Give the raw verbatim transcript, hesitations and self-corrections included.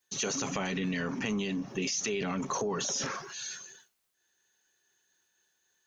Justified in their opinion, they stayed on course.